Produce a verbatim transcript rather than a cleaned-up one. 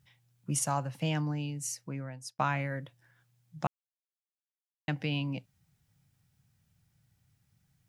We saw the families. We were inspired by camping.